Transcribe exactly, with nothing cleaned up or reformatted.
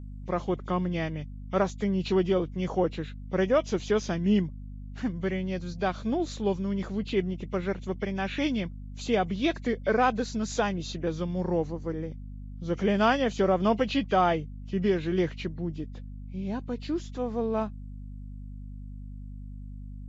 проход камнями. Раз ты ничего делать не хочешь, придется все самим. Брюнет вздохнул, словно у них в учебнике по жертвоприношениям все объекты радостно сами себя замуровывали. Заклинание все равно почитай, тебе же легче будет. Я почувствовала...